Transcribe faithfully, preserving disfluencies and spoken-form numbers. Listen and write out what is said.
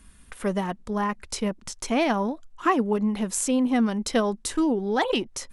For that black-tipped tail, I wouldn't have seen him until too late.